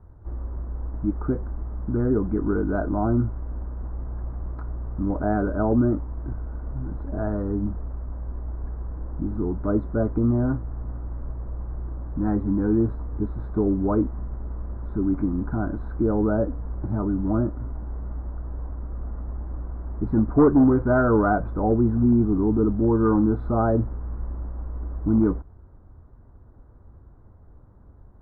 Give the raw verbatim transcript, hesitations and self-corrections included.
If you click there, you'll get rid of that line. And we'll add an element. Let's add these little dice back in there. And as you notice, this is still white, so we can kind of scale that how we want it. It's important with arrow wraps to always leave a little bit of border on this side when you